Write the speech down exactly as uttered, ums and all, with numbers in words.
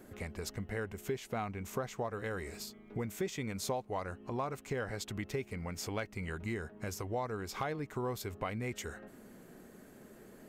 as compared to fish found in freshwater areas. When fishing in saltwater, a lot of care has to be taken when selecting your gear, as the water is highly corrosive by nature.